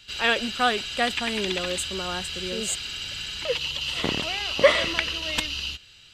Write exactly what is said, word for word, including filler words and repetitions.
I don't. You probably guys probably didn't even notice from my last videos. Where, where am I?